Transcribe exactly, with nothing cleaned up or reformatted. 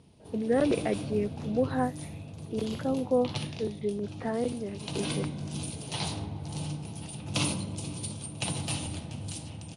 umwami agiye kumuha imbwa ngo zimutanyagize